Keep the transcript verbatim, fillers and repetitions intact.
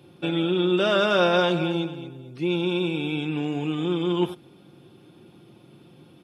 الله الدين